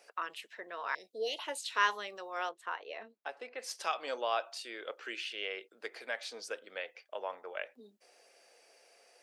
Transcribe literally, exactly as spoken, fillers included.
entrepreneur. What has traveling the world taught you? I think it's taught me a lot to appreciate the connections that you make along the way. Mm.